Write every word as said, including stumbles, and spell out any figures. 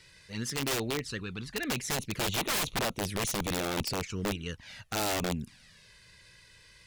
and this is going to be a weird segue, but it's going to make sense because you guys put out this recent video on social media. Um,